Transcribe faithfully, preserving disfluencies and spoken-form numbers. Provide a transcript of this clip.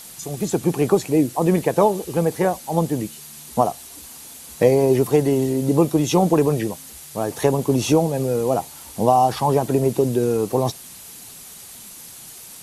son fils le plus précoce qu'il a eu. En deux mille quatorze, je le mettrai en vente publique. Voilà. Et je ferai des, des bonnes conditions pour les bonnes juments. Voilà, très bonnes conditions, même, euh, voilà. On va changer un peu les méthodes de, pour l'instant.